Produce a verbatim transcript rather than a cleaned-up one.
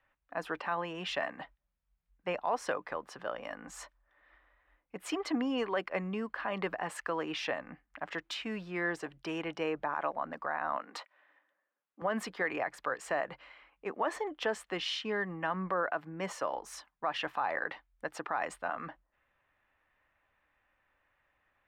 as retaliation. They also killed civilians. It seemed to me like a new kind of escalation after two years of day-to-day battle on the ground. One security expert said it wasn't just the sheer number of missiles Russia fired that surprised them.